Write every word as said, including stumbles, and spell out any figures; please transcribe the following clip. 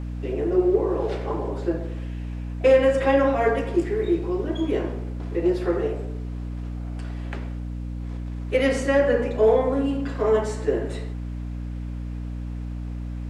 thing in the world almost. And, and it's kind of hard to keep your equilibrium. It is for me. It is said that the only constant